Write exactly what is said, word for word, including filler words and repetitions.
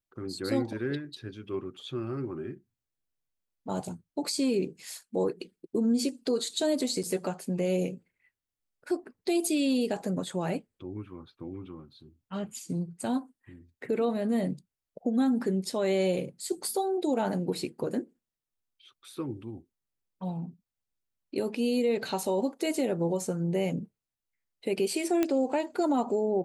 그럼 수영권. 여행지를 제주도로 추천하는 거네. 맞아. 혹시 뭐 음식도 추천해 줄 수 있을 것 같은데, 흑돼지 같은 거 좋아해? 너무 좋았어, 너무 좋았지. 아, 진짜? 음. 그러면은 공항 근처에 숙성도라는 곳이 있거든? 숙성도, 어. 여기를 가서 흑돼지를 먹었었는데 되게 시설도 깔끔하고